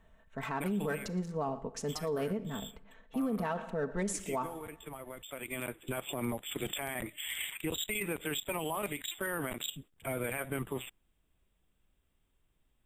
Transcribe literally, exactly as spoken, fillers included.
For having yes, worked in his law books until late at night, he went out for a brisk walk. If you go into my website again at Nephilim for the tag, you'll see that there's been a lot of experiments uh, that have been performed